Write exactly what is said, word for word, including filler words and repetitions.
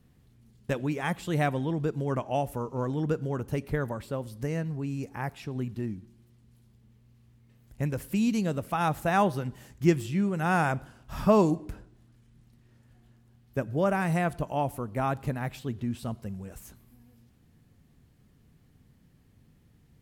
that we actually have a little bit more to offer or a little bit more to take care of ourselves than we actually do. And the feeding of the five thousand gives you and I hope that what I have to offer, God can actually do something with.